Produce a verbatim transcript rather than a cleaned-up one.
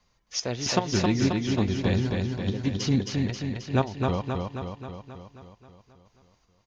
S'agissant de l'exécution des peines, la victime est, là encore,